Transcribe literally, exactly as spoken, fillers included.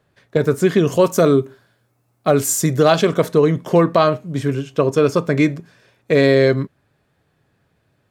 כי אתה צריך ללחוץ על, על סדרה של כפתורים כל פעם בשביל שאתה רוצה לעשות, נגיד,